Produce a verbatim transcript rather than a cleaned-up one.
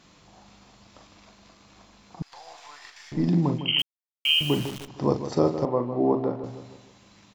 фильмы двадцатого года